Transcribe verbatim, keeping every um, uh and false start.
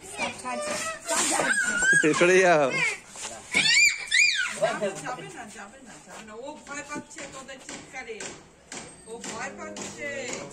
সরে যাও। যাবে না যাবে না যাবে না, ও ভয় পাচ্ছে তোদের চিৎকারে, ও ভয় পাচ্ছে।